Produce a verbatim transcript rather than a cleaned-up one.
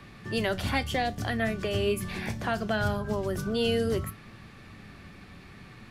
you know, catch up on our days, talk about what was new,